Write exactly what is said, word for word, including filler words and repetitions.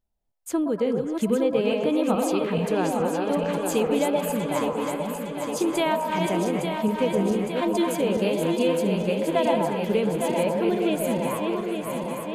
송곳은 기본에 대해 끊임없이 강조하고 또 같이 훈련했습니다. 심재학 단장은 김태군이 한준수에게 얘기해주는 게 크다라는 둘의 모습에 흐뭇해했습니다.